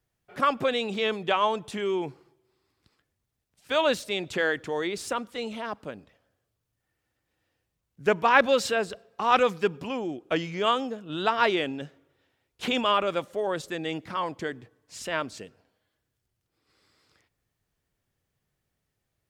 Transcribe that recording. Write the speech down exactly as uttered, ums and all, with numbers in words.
accompanying him down to Philistine territory, something happened. The Bible says, out of the blue, a young lion came out of the forest and encountered Samson.